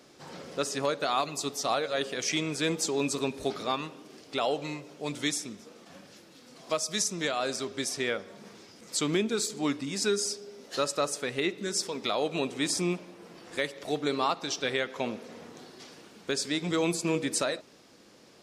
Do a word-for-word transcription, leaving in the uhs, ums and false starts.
dass Sie heute Abend so zahlreich erschienen sind zu unserem Programm Glauben und Wissen. Was wissen wir also bisher? Zumindest wohl dieses, dass das Verhältnis von Glauben und Wissen recht problematisch daherkommt, weswegen wir uns nun die Zeit